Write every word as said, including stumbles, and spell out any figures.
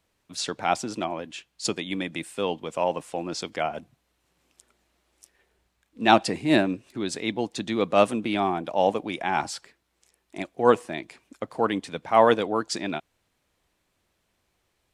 surpasses knowledge, so that you may be filled with all the fullness of God. Now to him who is able to do above and beyond all that we ask or think, according to the power that works in us,